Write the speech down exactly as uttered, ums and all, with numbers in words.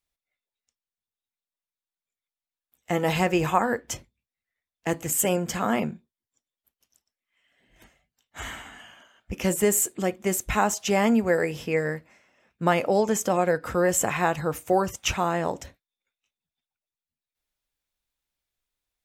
and a heavy heart at the same time. Because this, like this past January here, my oldest daughter, Carissa, had her fourth child.